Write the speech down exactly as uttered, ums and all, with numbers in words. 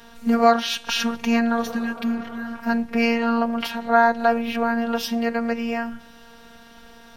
Llavors sortien els de la torre, en Pere, la Montserrat, l'avi Joan i la senyora Maria.